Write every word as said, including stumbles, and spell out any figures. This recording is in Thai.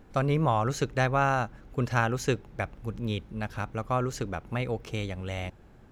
ตอนนี้หมอรู้สึกได้ว่าคุณทารู้สึกแบบหงุดหงิดนะครับแล้วก็รู้สึกแบบไม่โอเคอย่างแรง